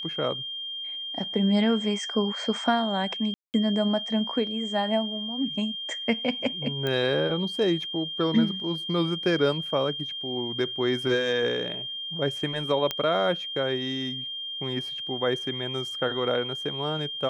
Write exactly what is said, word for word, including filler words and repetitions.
puxado. A primeira vez que eu ouço falar que medicina dá uma tranquilizada em algum momento. Né, eu não sei, tipo, pelo menos os meus veteranos falam que, tipo, depois é... vai ser menos aula prática e com isso, tipo, vai ser menos carga horária na semana e tal.